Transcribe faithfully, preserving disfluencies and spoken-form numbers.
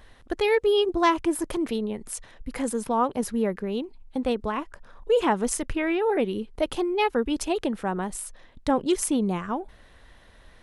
But their being black is a convenience, because as long as we are green and they black, we have a superiority that can never be taken from us. Don't you see now?